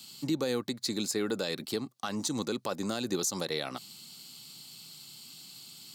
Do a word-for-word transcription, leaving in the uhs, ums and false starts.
Antibiotic ചികിത്സയുടെ ദൈർഘ്യം അഞ്ച് മുതൽ പതിനാല് ദിവസം വരെയാണ്.